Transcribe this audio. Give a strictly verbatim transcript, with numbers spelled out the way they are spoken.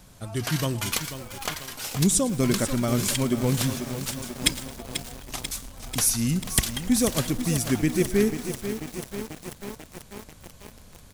Depuis Bangui. Nous sommes dans le quatrième arrondissement de Bangui. Ici, plusieurs entreprises de B T P